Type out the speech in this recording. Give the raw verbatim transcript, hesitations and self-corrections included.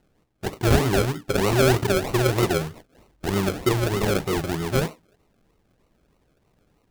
Actualment treballa a la producció de vídeo, en un estil moderat d'autoordinador.